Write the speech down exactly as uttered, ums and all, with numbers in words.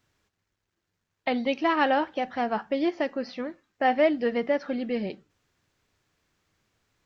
Elle déclare alors qu'après avoir payé sa caution, Pavel devait être libéré.